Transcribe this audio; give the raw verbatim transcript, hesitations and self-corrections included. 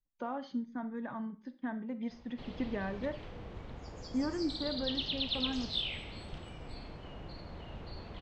Daha şimdi sen böyle anlatırken bile bir sürü fikir geldi. Diyorum ki böyle şey falan yap.